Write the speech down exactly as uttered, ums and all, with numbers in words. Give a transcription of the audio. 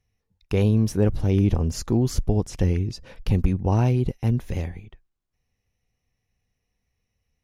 Games that are played on school sports days can be wide and varied.